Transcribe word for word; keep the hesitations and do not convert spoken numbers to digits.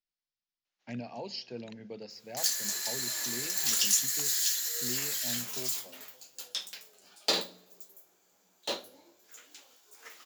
Eine Ausstellung über das Werk von Pauli Klee mit dem Titel Klee and Cobra.